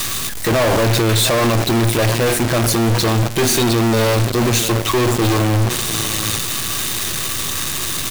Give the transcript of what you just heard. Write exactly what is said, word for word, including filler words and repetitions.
Genau, heute schauen, ob du mir vielleicht helfen kannst und so ein bisschen so eine Struktur für so ein